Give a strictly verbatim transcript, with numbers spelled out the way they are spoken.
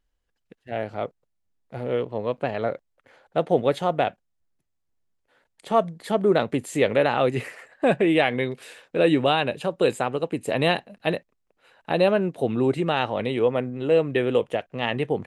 ใช่ครับเออผมก็แปลกแล้วแล้วผมก็ชอบแบบชอบชอบดูหนังปิดเสียงได้วยนะเอาจริงอีกอย่างหนึ่งเวลาอยู่บ้านอ่ะชอบเปิดซับแล้วก็ปิดเสียงอันเนี้ยอันเนี้ยอันเนี้ยมันผมรู้ที่มาของอันนี้อยู่ว่ามันเริ่ม develop จากงานที่ผม